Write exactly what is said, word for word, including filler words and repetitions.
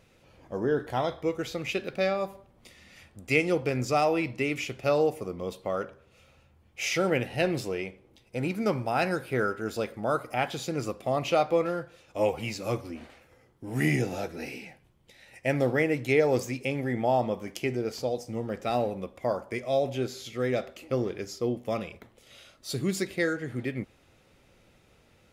A rare comic book or some shit to pay off? Daniel Benzali, Dave Chappelle for the most part, Sherman Hemsley, and even the minor characters like Mark Atchison as the pawn shop owner. Oh, he's ugly. Real ugly. And Lorena Gale as the angry mom of the kid that assaults Norm Macdonald in the park. They all just straight up kill it. It's so funny. So who's the character who didn't?